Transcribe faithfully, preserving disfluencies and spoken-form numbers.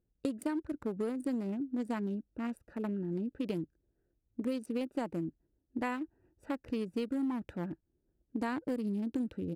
एग्जामफोरखौबो जोङो मोजाङै पास खालामनानै फैदों, ग्रेजुवेट जादों। दा साख्रि जेबो मावथ'आ, दा ओरैनो दंथ'यो।